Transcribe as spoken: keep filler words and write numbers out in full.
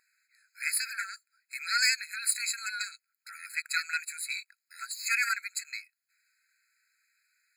వేసవిలో Himalayan hill స్టేషన్లలో traffic జామ్లను చూసి ఆశ్చర్యం అనిపించింది.